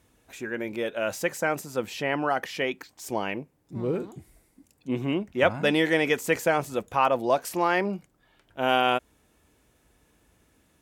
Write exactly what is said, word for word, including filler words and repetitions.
You're going to get uh, six ounces of Shamrock Shake slime. What? Mm-hmm. Yep. What? Then you're going to get six ounces of Pot of Luck slime. Uh,